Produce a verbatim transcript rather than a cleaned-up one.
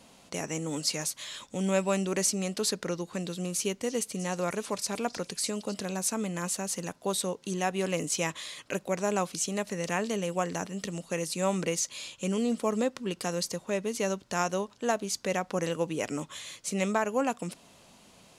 de denuncias. Un nuevo endurecimiento se produjo en dos mil siete destinado a reforzar la protección contra las amenazas, el acoso y la violencia, recuerda la Oficina Federal de la Igualdad entre Mujeres y Hombres, en un informe publicado este jueves y adoptado la víspera por el gobierno. Sin embargo, la